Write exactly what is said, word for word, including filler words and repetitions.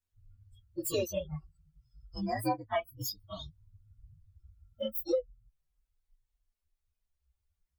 宇宙人が、and those are the parts that she thinks. It's you.